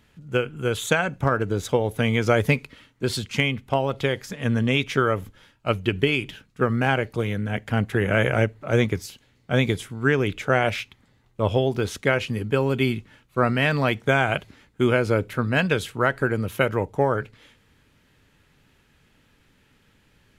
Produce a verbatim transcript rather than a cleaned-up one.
The the sad part of this whole thing is I think this has changed politics and the nature of, of debate dramatically in that country. I, I I think it's I think it's really trashed the whole discussion. The ability for a man like that, who has a tremendous record in the federal court,